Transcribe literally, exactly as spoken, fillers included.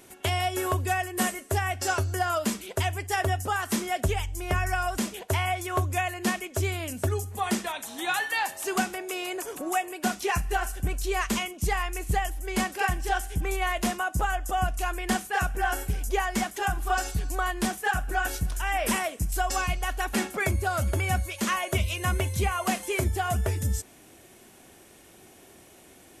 Hey, you girl in the tight up blouse. Every time you pass me, you get me aroused. Hey, you girl in the jeans. Look on that, y'all. See what me mean? When me go cactus, me can't enjoy myself, me unconscious. Me I dem a pulp out, cause me no stop loss. Girl, you come first, man no stop rush. Hey, hey, so why that I fi print out? Me a fi hide it in a me car wet tint out.